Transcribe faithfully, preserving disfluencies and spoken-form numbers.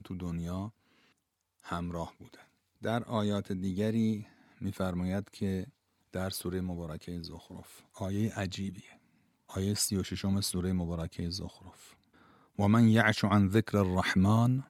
تو دنیا همراه بودن. در آیات دیگری می‌فرماید که در سوره مبارکه زخرف، آیه عجیبیه، آیه سی و ششم سوره مبارکه زخرف، و من یعش عن ذکر الرحمن